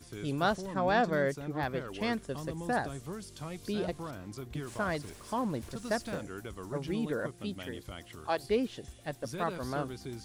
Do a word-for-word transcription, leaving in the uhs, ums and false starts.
He must, however, to have a chance of success, be a, besides calmly perceptive, a reader of features, audacious at the proper moment.